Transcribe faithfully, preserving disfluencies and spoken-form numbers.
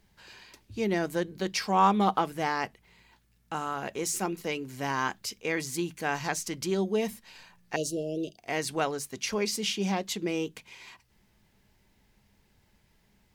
You know, the, the trauma of that uh, is something that Erzika has to deal with, as long as well as the choices she had to make.